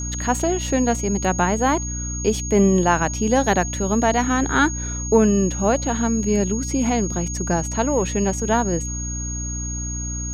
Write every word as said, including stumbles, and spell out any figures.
Kassel. Schön, dass ihr mit dabei seid. Ich bin Lara Thiele, Redakteurin bei der H N A und heute haben wir Lucy Hellenbrecht zu Gast. Hallo, schön, dass du da bist.